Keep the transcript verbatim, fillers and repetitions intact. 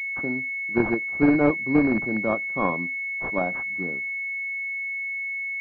visit clearnote bloomington dot com slash give.